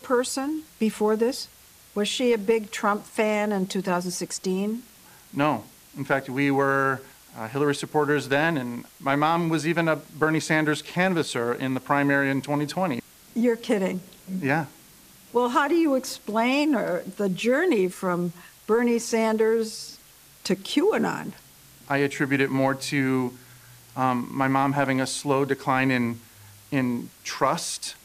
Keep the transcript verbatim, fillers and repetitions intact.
person before this? Was she a big Trump fan in two thousand sixteen? No. In fact, we were uh, Hillary supporters then, and my mom was even a Bernie Sanders canvasser in the primary in twenty twenty. You're kidding. Yeah. Well, how do you explain or, the journey from Bernie Sanders to QAnon? I attribute it more to um, my mom having a slow decline in, in trust